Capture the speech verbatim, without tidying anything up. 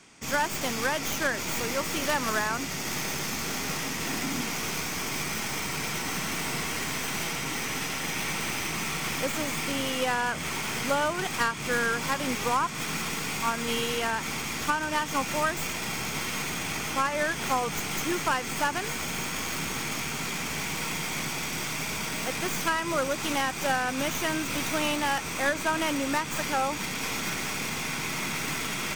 dressed in red shirts, so you'll see them around. This is the uh, load after having dropped on the uh, Conroe National Forest fire called two five seven. At this time we're looking at uh, missions between uh, Arizona and New Mexico.